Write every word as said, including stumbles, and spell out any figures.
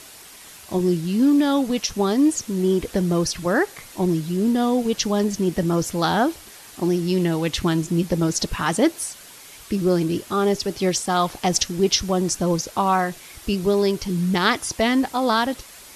Only you know which ones need the most work. Only you know which ones need the most love. Only you know which ones need the most deposits. Be willing to be honest with yourself as to which ones those are. Be willing to not spend a lot of